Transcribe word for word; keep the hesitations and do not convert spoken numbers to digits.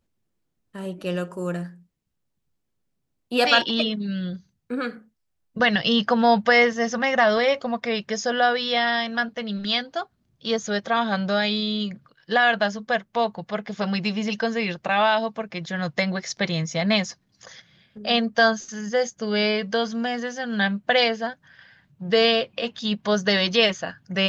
Ay, qué locura. Y Sí, aparte, y mm, ujú, bueno, y como pues eso me gradué, como que vi que solo había en mantenimiento y estuve trabajando ahí, la verdad, súper poco, porque fue muy difícil conseguir trabajo porque yo no tengo experiencia en eso. ujú, Entonces estuve dos meses en una empresa de equipos de belleza,